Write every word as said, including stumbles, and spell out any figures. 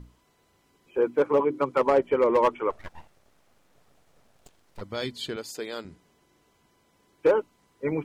שצריך להוריד גם את הבית שלו, לא רק של הפנימה. את הבית של הסיין. כן, אם הוא